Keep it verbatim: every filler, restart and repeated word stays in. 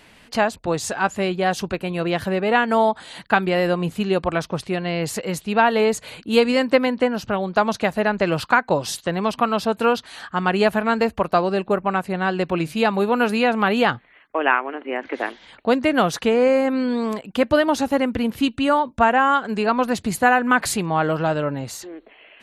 pues hace ya su pequeño viaje de verano, cambia de domicilio por las cuestiones estivales y evidentemente nos preguntamos qué hacer ante los cacos. Tenemos con nosotros a María Fernández, portavoz del Cuerpo Nacional de Policía. Muy buenos días, María. Hola, buenos días, ¿qué tal? Cuéntenos, ¿qué, qué podemos hacer en principio para, digamos, despistar al máximo a los ladrones?